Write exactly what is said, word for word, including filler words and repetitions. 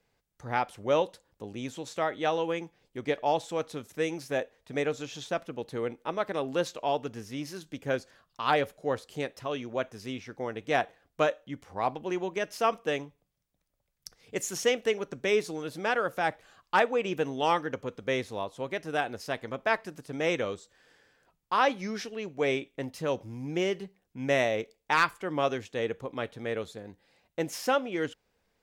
perhaps wilt, the leaves will start yellowing. You'll get all sorts of things that tomatoes are susceptible to. And I'm not going to list all the diseases because I, of course, can't tell you what disease you're going to get, but you probably will get something. It's the same thing with the basil. And as a matter of fact, I wait even longer to put the basil out. So I'll get to that in a second. But back to the tomatoes. I usually wait until mid-May after Mother's Day to put my tomatoes in. And some years,